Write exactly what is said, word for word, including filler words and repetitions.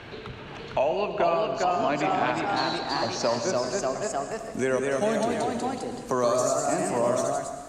All of God's mighty acts are self-evident. They are appointed for us and for our